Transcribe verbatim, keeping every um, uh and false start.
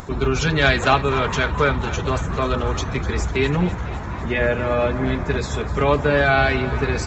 druženja i zabave očekujem da ću dosta toga naučiti Kristinu, jer nju interesuje prodaja, interesuje